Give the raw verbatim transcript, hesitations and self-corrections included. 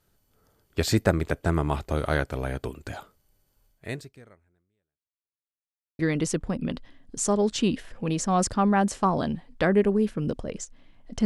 ja sitä, mitä tämä mahtoi ajatella ja tuntea. Ensi kerran in disappointment, the subtle chief, when he saw his comrades fallen, darted away from the place,